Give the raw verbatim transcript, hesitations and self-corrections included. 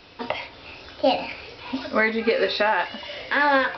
Get it. Where'd you get the shot? I